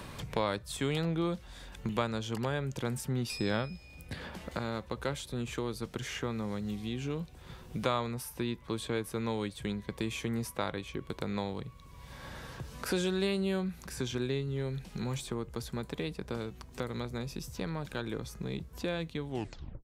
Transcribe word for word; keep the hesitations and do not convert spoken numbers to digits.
по тюнингу. Б нажимаем. Трансмиссия. Э, пока что ничего запрещенного не вижу. Да, у нас стоит, получается, новый тюнинг. Это еще не старый чип, это новый. К сожалению, к сожалению, можете вот посмотреть, это тормозная система, колесные тяги, вот.